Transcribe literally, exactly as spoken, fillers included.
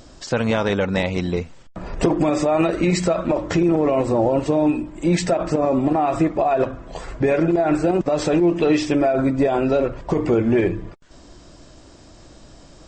Sırın ýagdaýlaryna ähilli. Türkmenistan'da iş tapmak kıyın olarsa, ondan sonra iş tapsa münasip aylık verilmezse, daşa yurtla işlemeye gidiyenler köpüllü.